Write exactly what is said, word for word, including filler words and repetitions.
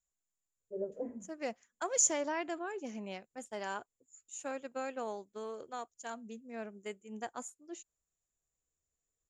Böyle- Tabii ama şeyler de var ya hani mesela "Uf, şöyle böyle oldu ne yapacağım bilmiyorum" dediğinde aslında